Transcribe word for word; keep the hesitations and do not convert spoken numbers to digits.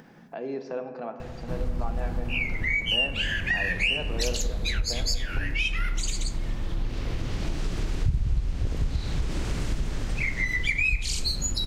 اي رساله ممكن ابعتها لك مثلا نطلع نعمل فاهم عادي الدنيا اتغيرت يعني فاهم.